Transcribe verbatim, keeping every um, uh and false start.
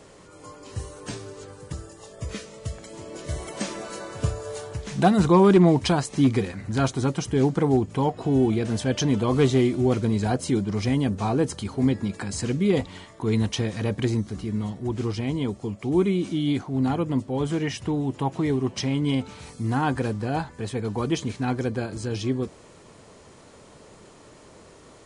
Danas govorimo u čast igre. Zašto? Zato što je upravo u toku jedan svečani događaj u organizaciji Udruženja baletskih umetnika Srbije, koje je inače reprezentativno udruženje u kulturi, i u Narodnom pozorištu u toku je uručenje nagrada, pre svega godišnjih nagrada za život